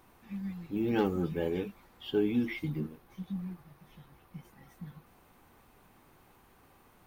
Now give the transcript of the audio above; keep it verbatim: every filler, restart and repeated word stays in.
You know her better, so you should do it.